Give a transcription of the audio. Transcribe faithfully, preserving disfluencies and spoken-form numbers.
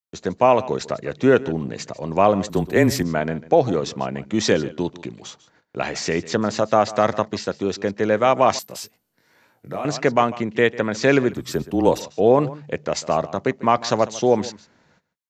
palkoista ja työtunneista on valmistunut ensimmäinen pohjoismainen kyselytutkimus. Lähes seitsemänsataa startupissa työskentelevää vastasi. Danske Bankin teettämän selvityksen tulos on, että startupit maksavat Suomessa